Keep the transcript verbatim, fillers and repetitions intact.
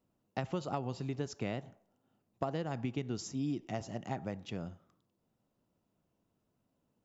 At first I was a little scared, but then I began to see it as an adventure.